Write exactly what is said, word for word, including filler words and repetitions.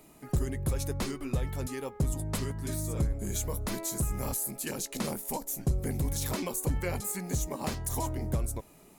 Im Königreich der Pöbelein kann jeder Besuch tödlich sein. Ich mach Bitches nass und ja, ich knall Fotzen. Wenn du dich ranmachst, dann werden sie nicht mehr halb trocken. Ich bin ganz normal.